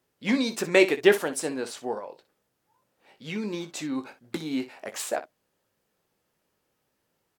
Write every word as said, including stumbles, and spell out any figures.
You need to make a difference in this world. You need to be accepted.